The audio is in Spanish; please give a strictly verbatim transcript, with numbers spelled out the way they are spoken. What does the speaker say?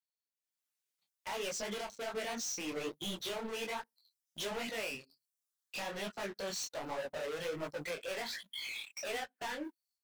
Ay, esa yo la fui a ver al cine y yo, mira, yo me reí, que a mí me faltó el estómago para yo reírme, porque era, era tan